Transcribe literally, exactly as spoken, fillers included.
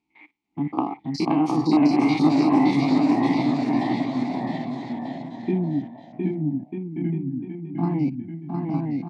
なんか、ああ、うん、うん、うん、はい、はい。